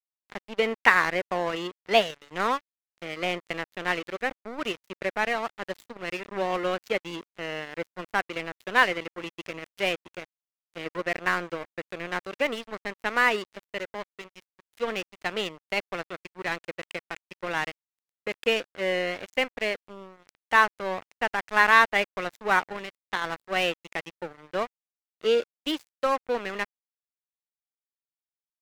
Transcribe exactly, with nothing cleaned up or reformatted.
a diventare poi l'E N I, no? eh, l'Ente Nazionale Idrocarburi, e si preparò ad assumere il ruolo sia di eh, responsabile nazionale delle politiche energetiche, eh, governando questo neonato organismo senza mai essere posto in discussione eticamente. Ecco la sua figura anche perché è particolare, perché eh, è sempre mh, stato, è stata acclarata, ecco, la sua onestà, la sua etica di fondo, e visto come una